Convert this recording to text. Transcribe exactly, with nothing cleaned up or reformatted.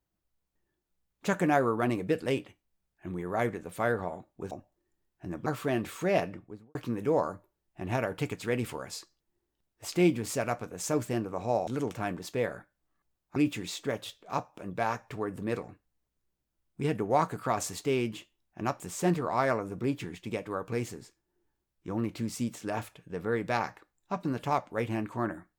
Chuck and I were running a bit late, and we arrived at the fire hall with and the, our friend Fred was working the door and had our tickets ready for us. The stage was set up at the south end of the hall, little time to spare. Our bleachers stretched up and back toward the middle. We had to walk across the stage and up the center aisle of the bleachers to get to our places. The only two seats left at the very back, up in the top right-hand corner.